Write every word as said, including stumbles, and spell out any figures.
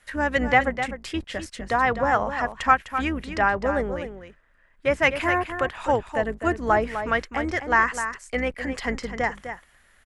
who have endeavored to teach us to die well have taught few to die willingly. Yet I cannot but hope that a good life might end at last in a contented death.